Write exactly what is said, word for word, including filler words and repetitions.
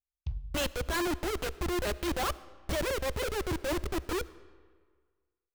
మీ దుకాణంలో ఎప్పుడూ రద్దీగా జనం ఒకరికొకరు తోచుకుంటూ